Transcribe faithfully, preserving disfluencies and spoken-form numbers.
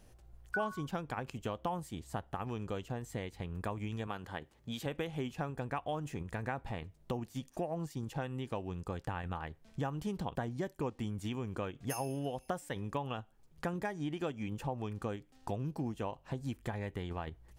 光線槍解決咗當時實彈玩具槍射程唔夠遠嘅問題，而且比氣槍更加安全、更加平，導致光線槍呢個玩具大賣。任天堂第一個電子玩具又獲得成功啦，更加以呢個原創玩具鞏固咗喺業界嘅地位。